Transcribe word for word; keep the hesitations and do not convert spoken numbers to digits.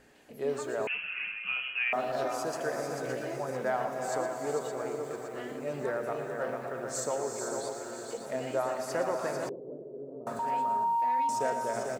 Israel. As Sister Amy pointed out so beautifully in there about praying for the soldiers, and uh, several things said that.